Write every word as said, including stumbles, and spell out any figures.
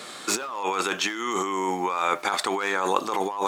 Zell was a Jew who uh, passed away a little while